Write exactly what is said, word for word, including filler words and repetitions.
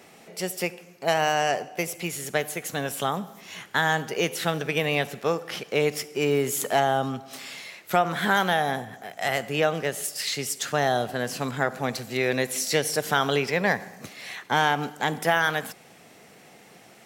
Just to, uh, this piece is about six minutes long, and it's from the beginning of the book. It is um, from Hannah, uh, the youngest. She's twelve, and it's from her point of view, and it's just a family dinner. Um, and Dan, it's